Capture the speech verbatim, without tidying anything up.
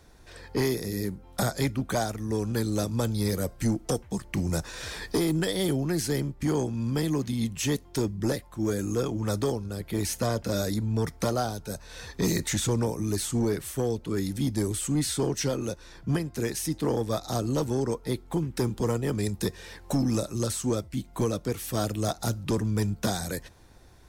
e eh, a educarlo nella maniera più opportuna. E ne è un esempio Melody Jet Blackwell, una donna che è stata immortalata, e ci sono le sue foto e i video sui social mentre si trova al lavoro e contemporaneamente culla la sua piccola per farla addormentare.